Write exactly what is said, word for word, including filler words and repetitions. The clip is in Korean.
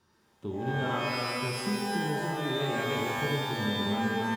또 우리나라 스위스 선수들의 오 퍼센트 정도만